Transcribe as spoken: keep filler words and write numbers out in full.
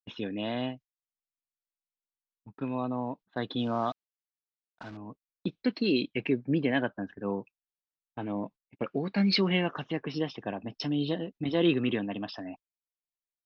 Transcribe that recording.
ですよね。僕もあの、最近は、あの、一時野球見てなかったんですけど、あの、やっぱり大谷翔平が活躍しだしてからめっちゃメジャーメジャーリーグ見るようになりましたね。